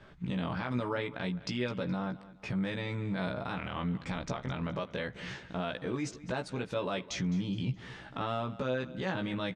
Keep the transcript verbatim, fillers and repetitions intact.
you know, having the right idea but not committing. Uh, I don't know. I'm kind of talking out of my butt there. Uh, at least that's what it felt like to me. Uh, but yeah, I mean, like,